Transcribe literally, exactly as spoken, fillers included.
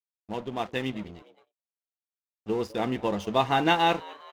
ما دو مرتبه می‌بینیم درسته هم میپاراشو و هنر